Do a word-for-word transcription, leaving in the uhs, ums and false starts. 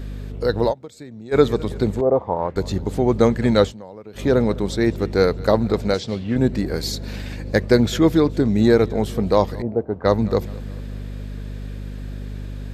Ek wil amper sê meer as wat ons tevore gehad het. Jy byvoorbeeld dink aan die nasionale regering wat ons het, wat 'n Government of National Unity is. Ek dink soveel te meer dat ons vandag eintlik 'n Government of